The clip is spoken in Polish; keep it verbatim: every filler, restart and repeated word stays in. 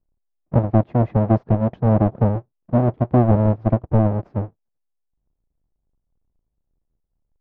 Odwrócił się błyskawicznym ruchem i oczekiwał na wzrok pająca.